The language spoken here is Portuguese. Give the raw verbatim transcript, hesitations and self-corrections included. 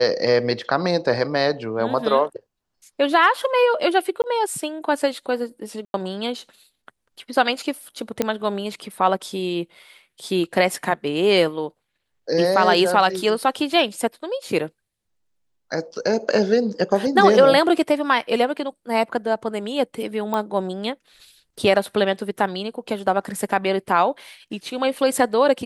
é, é medicamento, é remédio, é uma Uhum. droga. Eu já acho meio, eu já fico meio assim com essas coisas, essas gominhas, que, principalmente que, tipo, tem umas gominhas que fala que, que cresce cabelo, e fala É, isso, já fala aquilo, vi. só que, gente, isso é tudo mentira. É, é, é, ven- é pra Não, vender, eu né? lembro que teve uma, eu lembro que no- na época da pandemia teve uma gominha que era suplemento vitamínico que ajudava a crescer cabelo e tal, e tinha uma influenciadora que